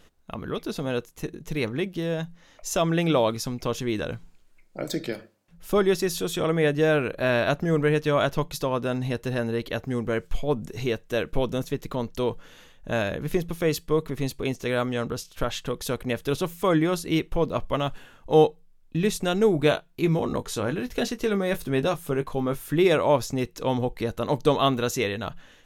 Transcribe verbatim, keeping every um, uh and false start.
Ja, men det låter som en rätt trevlig eh, samling lag som tar sig vidare. Ja, det tycker jag. Följ oss i sociala medier. eh, att Mjornberg heter jag, att Hockeystaden heter Henrik, att Mjornberg podd heter poddens Twitterkonto. eh, Vi finns på Facebook, vi finns på Instagram, Mjornbergs Trash Talk söker ni efter. Och så följ oss i poddapparna och lyssna noga imorgon också, eller kanske till och med i eftermiddag, för det kommer fler avsnitt om Hockeyettan och de andra serierna.